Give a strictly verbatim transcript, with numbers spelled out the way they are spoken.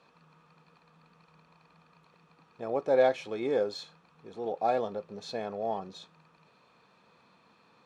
Now what that actually is, is a little island up in the San Juans.